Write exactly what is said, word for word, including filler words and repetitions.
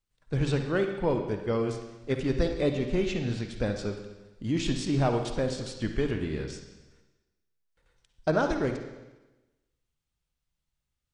There's a great quote that goes, if you think education is expensive, you should see how expensive stupidity is. Another example